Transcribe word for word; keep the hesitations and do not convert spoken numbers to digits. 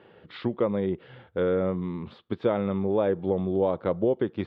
шуканий е, спеціальним лейблом Luaka Bob, який